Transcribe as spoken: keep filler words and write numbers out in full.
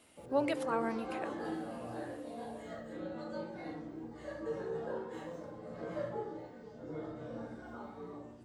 Won't get flour on your kettle.